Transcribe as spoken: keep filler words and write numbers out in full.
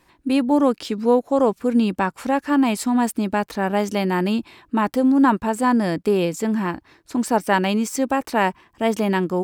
बे बर' खिबुआव खर'फोरनि बाखुरा खानाय समाजनि बाथ्रा रायज्लायनानै माथो मुनाम्फा जानो दे जोंहा संसार जानायनिसो बाथ्रा रायज्लायनांगौ.